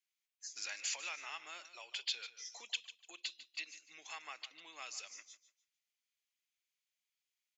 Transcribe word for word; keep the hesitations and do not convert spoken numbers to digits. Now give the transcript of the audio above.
Sein voller Name lautete Qutb ud-Din Muhammad Muazzam.